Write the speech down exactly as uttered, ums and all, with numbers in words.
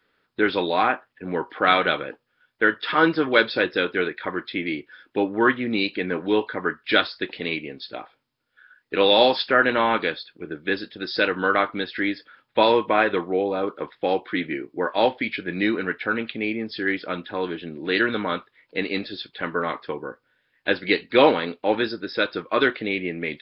There's a lot, and we're proud of it. There are tons of websites out there that cover T V, but we're unique in that we'll cover just the Canadian stuff. It'll all start in August with a visit to the set of Murdoch Mysteries, followed by the rollout of Fall Preview, where I'll feature the new and returning Canadian series on television later in the month and into September and October. As we get going, I'll visit the sets of other Canadian-made